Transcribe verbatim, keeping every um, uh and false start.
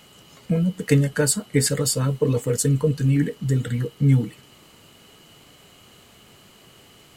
Una pequeña casa es arrasada por la fuerza incontenible del río Ñuble.